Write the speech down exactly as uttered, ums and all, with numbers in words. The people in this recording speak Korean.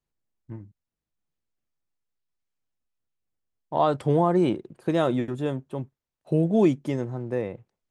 음. 아, 동아리 그냥 요즘 좀 보고 있기는 한데